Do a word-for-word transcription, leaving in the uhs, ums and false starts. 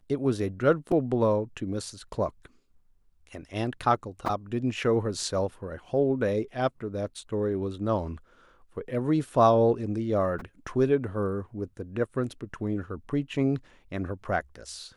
It was a dreadful blow to Missus Cluck, and Aunt Cockletop didn't show herself for a whole day after that story was known, for every fowl in the yard twitted her with the difference between her preaching and her practice.